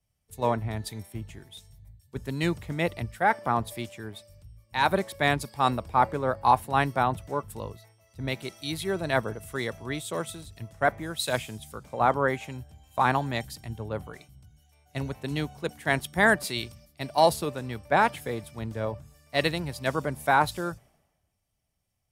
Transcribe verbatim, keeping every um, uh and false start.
flow-enhancing features. With the new commit and track bounce features, Avid expands upon the popular offline bounce workflows to make it easier than ever to free up resources and prep your sessions for collaboration, final mix, and delivery. And with the new clip transparency and also the new batch fades window, editing has never been faster